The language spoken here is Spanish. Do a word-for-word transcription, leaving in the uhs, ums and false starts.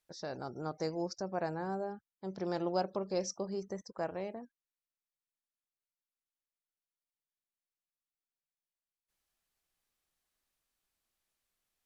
O sea, no, no te gusta para nada. En primer lugar, ¿por qué escogiste tu carrera?